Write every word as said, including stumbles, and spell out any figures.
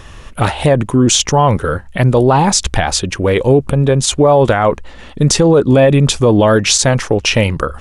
A head grew stronger, and the last passageway opened and swelled out until it led into the large central chamber.